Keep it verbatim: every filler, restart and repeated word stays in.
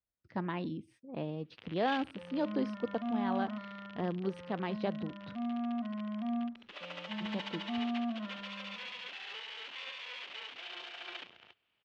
Música mais, eh, de criança, assim, ou tu escuta com ela, hã, música mais de adulto? De adulto.